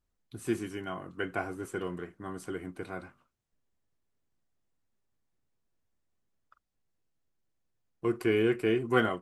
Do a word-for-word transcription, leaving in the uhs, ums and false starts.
Sí, sí, sí, no. Ventajas de ser hombre. No me sale gente rara. Ok, ok. Bueno,